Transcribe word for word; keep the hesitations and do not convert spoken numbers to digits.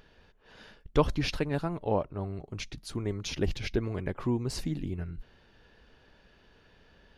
Doch die strenge Rangordnung und die zunehmend schlechte Stimmung in der Crew missfiel ihnen.